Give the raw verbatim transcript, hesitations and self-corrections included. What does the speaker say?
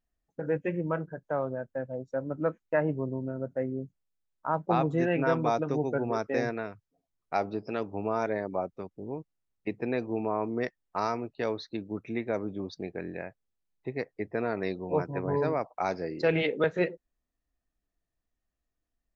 तो जैसे कि मन खट्टा हो जाता है भाई साहब, मतलब क्या ही बोलूं मैं, बताइए। आप तो आप मुझे ना जितना एकदम मतलब बातों वो को कर देते घुमाते हैं हैं। ना, आप जितना घुमा रहे हैं बातों को, इतने घुमाव में आम क्या उसकी गुठली का भी जूस निकल जाए। ठीक है, इतना नहीं घुमाते भाई ओहो। साहब, आप आ जाइए। चलिए वैसे,